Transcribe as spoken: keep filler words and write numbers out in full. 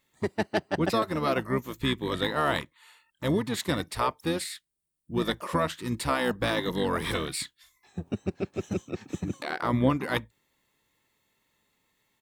We're talking about a group of people. It's like, all right, and we're just going to top this with a crushed entire bag of Oreos. I'm wondering... I,